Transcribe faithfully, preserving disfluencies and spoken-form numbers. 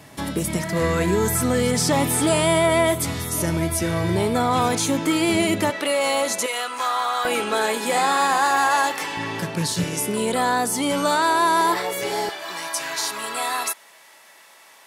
В песнях твой услышать след самой темной ночью. Ты, как прежде, мой маяк, как по жизни развела.